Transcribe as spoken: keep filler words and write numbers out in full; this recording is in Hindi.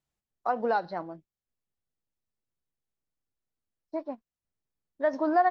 और गुलाब जामुन। ठीक है। रसगुल्ला